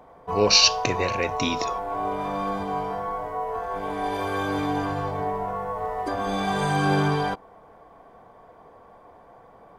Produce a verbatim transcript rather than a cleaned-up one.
Bosque derretido.